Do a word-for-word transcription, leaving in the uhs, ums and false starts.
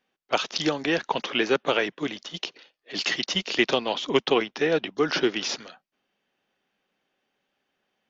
Partie en guerre contre les appareils politiques, elle critique les tendances autoritaires du bolchevisme.